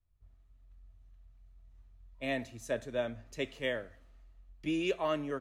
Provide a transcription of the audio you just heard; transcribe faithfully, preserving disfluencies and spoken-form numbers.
And he said to them, "Take care, be on your